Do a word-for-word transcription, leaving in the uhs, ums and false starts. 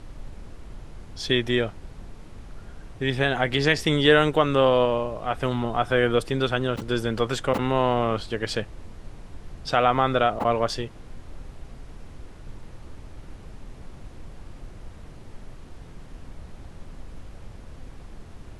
Sí, tío. Dicen, aquí se extinguieron cuando hace un, mo- hace doscientos años. Desde entonces comemos, yo qué sé, salamandra o algo así.